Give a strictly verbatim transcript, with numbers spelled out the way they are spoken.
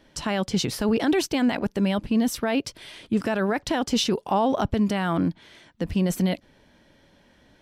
erectile tissue. So we understand that with the male penis, right? You've got erectile tissue all up and down the penis, and it